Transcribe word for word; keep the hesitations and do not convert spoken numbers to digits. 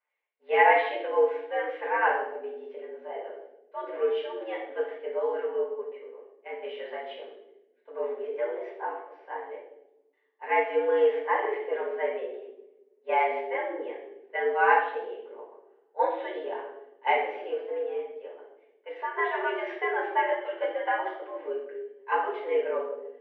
Я рассчитывал Стэн сразу победителя назовет. Тут вручил мне двадцатидолларовую купюру. Это еще зачем? Чтобы вы сделали ставку, Салли. Разве мы ставим в первом забеге? Я и Стэн нет. Стэн вообще не игрок. Он судья, а это серьезно меняет дело. Персонажа вроде Стэна ставят только для того, чтобы выиграть. Обычный игрок